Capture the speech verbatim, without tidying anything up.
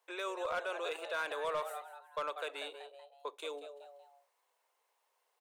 lewru adandu e hitande wolof kono kadi ko kewu